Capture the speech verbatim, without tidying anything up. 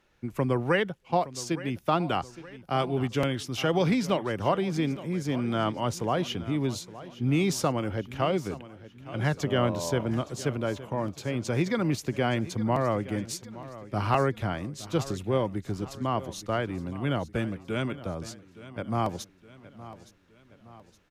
from the red hot the Sydney red Thunder, hot Sydney uh, will be joining us on the show. Well, he's not red hot. He's in he's in um, isolation. He was near someone who had COVID and had to go into seven seven days quarantine. So he's going to miss the game tomorrow against the Hurricanes, just as well because it's Marvel Stadium, and we know what Ben McDermott does at Marvel.